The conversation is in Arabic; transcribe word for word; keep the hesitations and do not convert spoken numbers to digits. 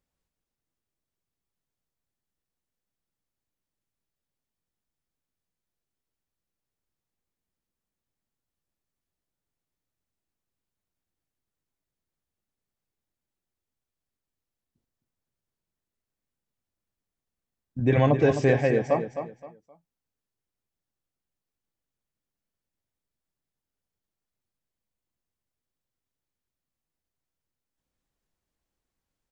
دي المناطق السياحية صح؟